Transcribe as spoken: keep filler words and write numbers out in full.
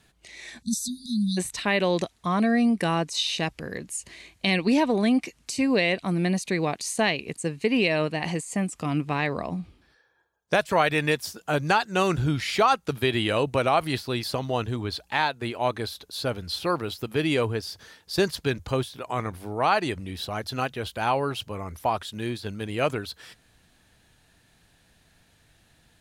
The sermon was titled Honoring God's Shepherds, and we have a link to it on the Ministry Watch site. It's a video that has since gone viral. That's right, and it's uh, not known who shot the video, but obviously someone who was at the August seventh service. The video has since been posted on a variety of news sites, not just ours, but on Fox News and many others.